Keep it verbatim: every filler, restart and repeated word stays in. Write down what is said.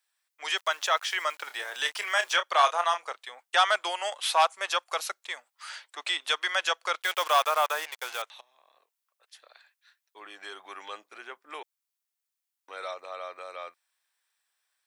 मुझे पंचाक्षरी मंत्र दिया है, लेकिन मैं जब राधा नाम करती हूँ, क्या मैं दोनों साथ में जप कर सकती हूँ? क्योंकि जब भी मैं जप करती हूँ तब राधा राधा ही निकल जाता है। हाँ, अच्छा है, थोड़ी देर गुरु मंत्र जप लो, मैं राधा राधा राधा